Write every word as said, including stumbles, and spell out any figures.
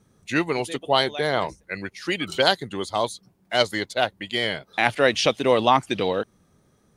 Juveniles to quiet down and retreated back into his house as the attack began. After I'd shut the door, locked the door,